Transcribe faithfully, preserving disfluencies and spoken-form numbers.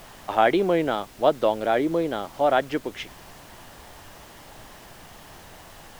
पहाडी मैना वा दोंगराळी मैना हो राज्य पक्षी.